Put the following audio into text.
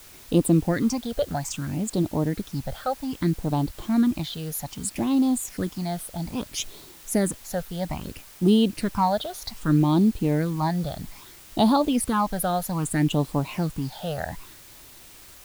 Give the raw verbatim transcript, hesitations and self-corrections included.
It's important to keep it moisturized in order to keep it healthy and prevent common issues such as dryness, flakiness, and itch, says Sophia Begg, lead trichologist for Monpure London. A healthy scalp is also essential for healthy hair.